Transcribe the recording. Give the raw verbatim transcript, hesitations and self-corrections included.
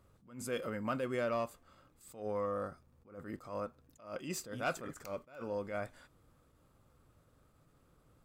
Wednesday, I mean Monday we had off for whatever you call it, uh, Easter. Easter. That's what it's called. That little guy.